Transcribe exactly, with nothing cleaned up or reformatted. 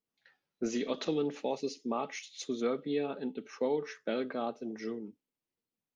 The Ottoman forces marched to Serbia and approached Belgrade in June.